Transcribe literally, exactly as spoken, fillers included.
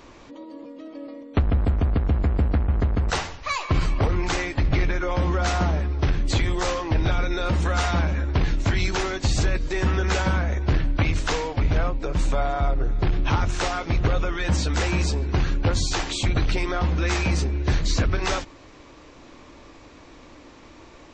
One day to get it all right, two wrong and not enough right. Three words said in the night before we held the fire. And high five me, brother, it's amazing. Her six shooter came out blazing, stepping up.